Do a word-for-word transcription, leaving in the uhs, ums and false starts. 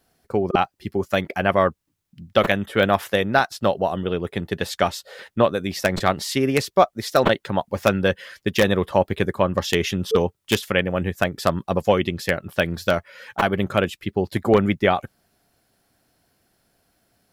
that people think I never dug into enough, then that's not what I'm really looking to discuss. Not that these things aren't serious, but they still might come up within the, the general topic of the conversation. So just for anyone who thinks I'm, I'm avoiding certain things there, I would encourage people to go and read the article